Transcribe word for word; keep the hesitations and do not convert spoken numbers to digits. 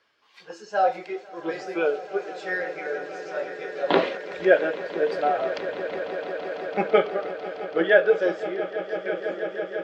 This is how you get, we're basically the, put the chair in here, and this is how you get that up. Yeah, that, that's not. But yeah, this is you.